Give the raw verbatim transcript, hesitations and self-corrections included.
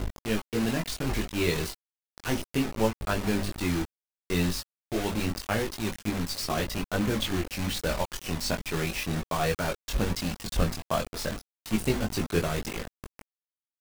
you know, in the next hundred years, I think what I'm going to do is, for the entirety of human society, I'm going to reduce their oxygen saturation by about twenty to twenty-five percent. Do you think that's a good idea?